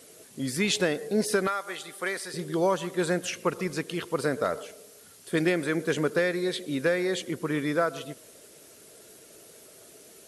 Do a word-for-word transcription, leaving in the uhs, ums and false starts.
Existem insanáveis diferenças ideológicas entre os partidos aqui representados. Defendemos em muitas matérias, ideias e prioridades diferentes.